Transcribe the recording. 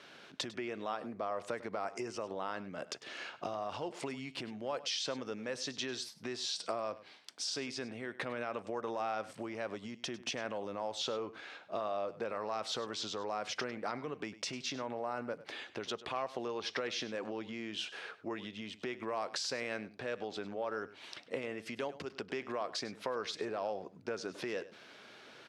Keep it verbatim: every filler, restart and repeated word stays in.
to be enlightened by or think about is alignment. Uh, hopefully you can watch some of the messages this uh, season here coming out of Word Alive. We have a YouTube channel, and also uh, that our live services are live streamed. I'm going to be teaching on alignment. There's a powerful illustration that we'll use where you use big rocks, sand, pebbles, and water. And if you don't put the big rocks in first, it all doesn't fit.